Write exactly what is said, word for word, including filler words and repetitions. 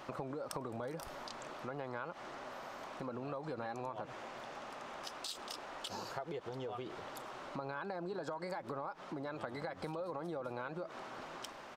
Không được không được mấy đâu, nó nhanh ngán lắm. Nhưng mà đúng nấu kiểu này ăn ngon thật. Khác biệt với nhiều vị. Mà ngán này em nghĩ là do cái gạch của nó, mình ăn phải cái gạch cái mỡ của nó nhiều là ngán chưa.